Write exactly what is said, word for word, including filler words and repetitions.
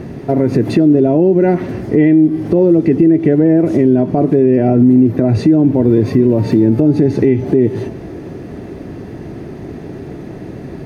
La recepción de la obra en todo lo que tiene que ver en la parte de administración, por decirlo así. Entonces, este